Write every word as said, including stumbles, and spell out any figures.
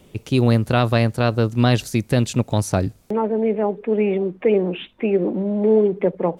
aqui um entrave à entrada de mais visitantes no concelho? Nós, a nível de turismo, temos tido muita procura